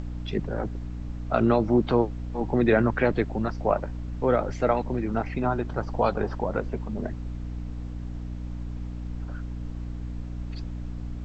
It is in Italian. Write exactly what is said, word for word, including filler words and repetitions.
eccetera, hanno avuto, come dire, hanno creato ecco, una squadra. Ora sarà come dire, una finale tra squadra e squadra, secondo me.